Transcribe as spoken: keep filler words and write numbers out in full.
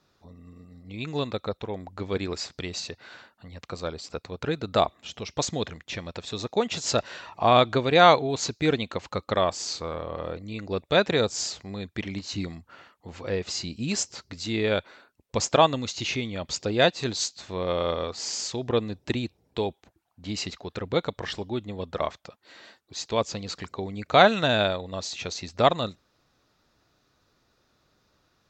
Нью-Ингланда, о котором говорилось в прессе, они отказались от этого трейда. Да, что ж, посмотрим, чем это все закончится. А говоря о соперниках как раз New England Patriots, мы перелетим в эй эф си East, где по странному стечению обстоятельств собраны три топ десять квотербека прошлогоднего драфта. Ситуация несколько уникальная. У нас сейчас есть Дарнольд.